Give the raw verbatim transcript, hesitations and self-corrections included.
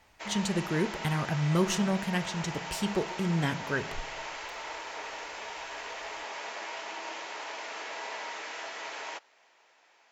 to the group and our emotional connection to the people in that group.